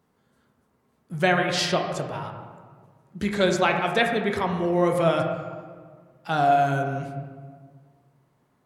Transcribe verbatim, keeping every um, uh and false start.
very shocked about, because like I've definitely become more of a um,